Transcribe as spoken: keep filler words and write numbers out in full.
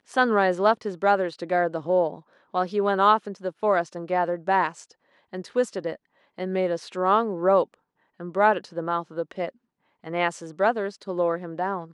Sunrise left his brothers to guard the hole, while he went off into the forest and gathered bast, and twisted it, and made a strong rope, and brought it to the mouth of the pit, and asked his brothers to lower him down.